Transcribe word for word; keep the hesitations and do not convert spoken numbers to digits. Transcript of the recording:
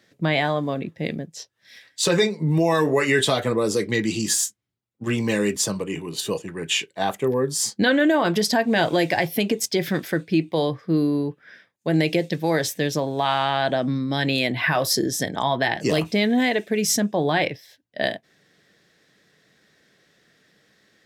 my alimony payments. So I think more what you're talking about is like maybe he's remarried somebody who was filthy rich afterwards. No, no, no. I'm just talking about like, I think it's different for people who, when they get divorced, there's a lot of money and houses and all that. Yeah. Like Dan and I had a pretty simple life. Uh,